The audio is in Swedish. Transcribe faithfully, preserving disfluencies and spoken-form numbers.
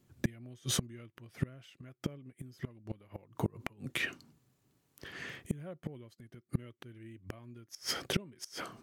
Demos som bjöd på thrash metal med inslag av både hardcore och punk. I det här poddavsnittet möter vi bandets trummis